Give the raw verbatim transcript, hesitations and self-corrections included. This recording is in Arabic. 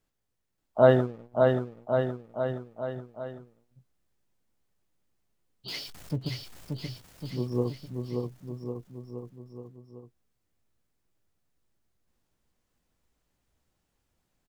ايوه ايوه ايوه ايوه ايوه ايوه. بالظبط بالظبط بالظبط بالظبط بالظبط بالظبط.